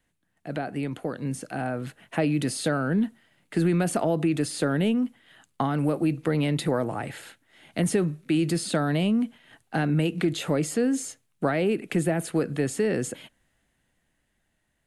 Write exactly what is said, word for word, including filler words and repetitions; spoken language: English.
about the importance of how you discern, because we must all be discerning on what we bring into our life. And so be discerning, uh, make good choices, right? Because that's what this is.